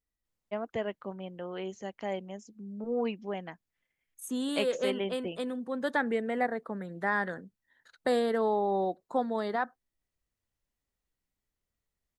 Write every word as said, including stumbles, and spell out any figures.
Yo te recomiendo, esa academia es muy buena, Sí, en, en, excelente. en un punto también me la recomendaron, pero como era